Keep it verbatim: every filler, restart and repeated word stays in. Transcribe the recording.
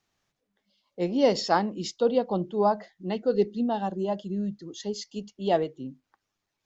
Egia esan, historia kontuak nahiko deprimigarriak iruditu zaizkit ia beti.